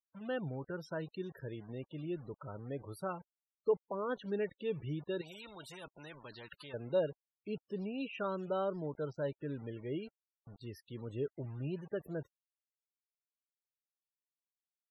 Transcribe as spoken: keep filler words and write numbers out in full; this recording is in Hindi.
मैं मोटरसाइकिल खरीदने के लिए दुकान में घुसा तो पाँच मिनट के भीतर ही मुझे अपने बजट के अंदर इतनी शानदार मोटरसाइकिल मिल गई जिसकी मुझे उम्मीद तक न थी।